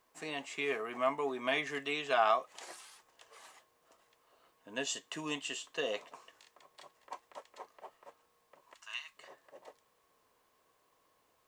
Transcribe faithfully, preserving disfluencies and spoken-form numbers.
inch here. Remember, we measured these out, and this is two inches thick. Thick.